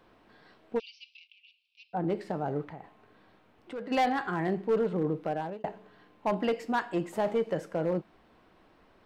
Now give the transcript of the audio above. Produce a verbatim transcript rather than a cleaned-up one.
પોલીસે અનેક સવાલ ઉઠાયા। ચોટીલાના આણંદપુર રોડ ઉપર આવેલા કોમ્પ્લેક્સમાં એકસાથે તસ્કરો